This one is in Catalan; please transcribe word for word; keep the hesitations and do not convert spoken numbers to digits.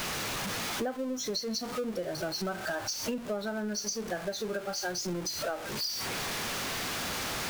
L'evolució sense fronteres dels mercats imposa la necessitat de sobrepassar els límits propis.